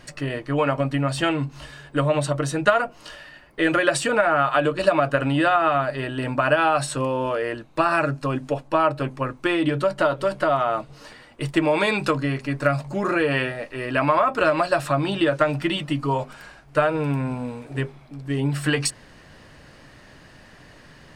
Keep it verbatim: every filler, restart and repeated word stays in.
que, que bueno, a continuación los vamos a presentar. En relación a, a lo que es la maternidad, el embarazo, el parto, el posparto, el puerperio, toda esta, toda esta, este momento que, que transcurre eh, la mamá, pero además la familia, tan crítico, tan de, de inflexión.